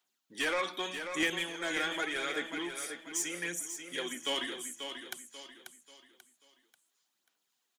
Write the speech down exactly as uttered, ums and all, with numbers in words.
Geraldton tiene una gran variedad de clubs, cines y auditorios.